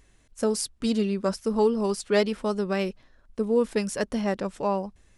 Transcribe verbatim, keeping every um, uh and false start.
So speedily was the whole host ready for the way, the Wolfwings at the head of all.